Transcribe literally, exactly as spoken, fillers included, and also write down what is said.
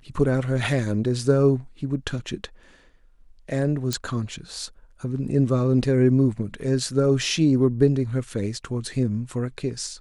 He put out her hand as though he would touch it, and was conscious of an involuntary movement, as though she were bending her face towards him for a kiss.